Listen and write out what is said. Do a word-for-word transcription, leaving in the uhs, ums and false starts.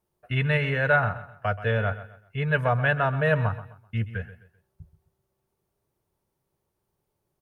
«Είναι ιερά, πατέρα, είναι βαμμένα μέμα», είπε.